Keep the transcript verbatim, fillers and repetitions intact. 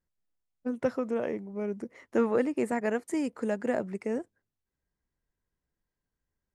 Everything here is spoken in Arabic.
قلت اخد رأيك برضو. طب بقولك ايه، صح جربتي كولاجرا قبل كده؟